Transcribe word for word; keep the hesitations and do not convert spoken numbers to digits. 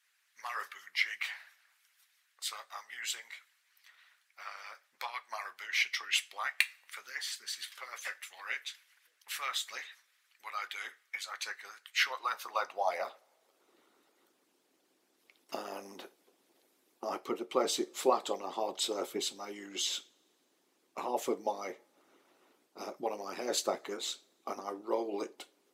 marabou jig. So I'm using uh, barred marabou chartreuse black for this. This is perfect for it. Firstly, what I do is I take a short length of lead wire and I put it, place it flat on a hard surface, and I use half of my uh, one of my hair stackers and I roll it